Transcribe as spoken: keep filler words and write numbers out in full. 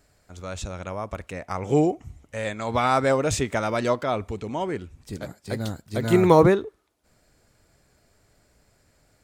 ens va deixar de gravar perquè algú eh, no va veure si quedava lloc al puto mòbil. Gina, Gina, Gina. A quin mòbil?